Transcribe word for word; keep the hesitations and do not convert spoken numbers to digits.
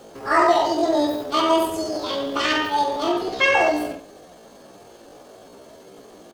all your eating is M S G and fat and empty calories.